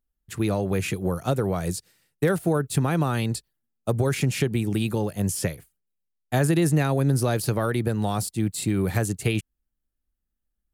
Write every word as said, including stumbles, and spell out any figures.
which we all wish it were otherwise. Therefore, to my mind, abortion should be legal and safe. As it is now, women's lives have already been lost due to hesitation